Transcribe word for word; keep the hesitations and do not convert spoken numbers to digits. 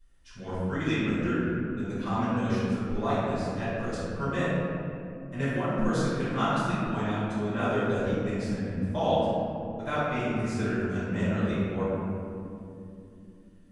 which more freely rendered than the common notions of politeness at present permit. And if one person could honestly point out to another that he thinks him in fault, without being considered unmannerly or